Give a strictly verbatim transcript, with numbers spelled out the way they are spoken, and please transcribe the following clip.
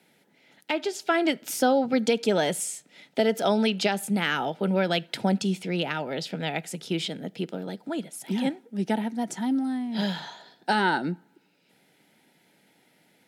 I just find it so ridiculous that it's only just now when we're like twenty-three hours from their execution that people are like, wait a second. Yeah, we got to have that timeline. um,